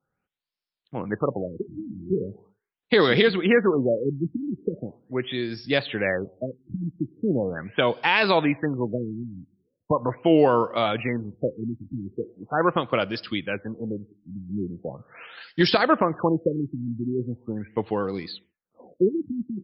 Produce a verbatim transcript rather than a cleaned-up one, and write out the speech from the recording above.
Well, they put up a lot of yeah. Here we go. Here's, here's what we got. Which is yesterday at ten sixteen a.m. So as all these things were going on, but before uh, James Cyberpunk put out this tweet that's an image moving forward. Your Cyberpunk twenty seventy-seven videos and streams before release.